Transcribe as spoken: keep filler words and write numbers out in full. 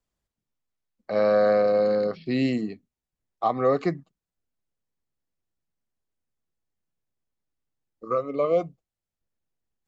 آه في عمرو واكد. ابراهيم الابيض.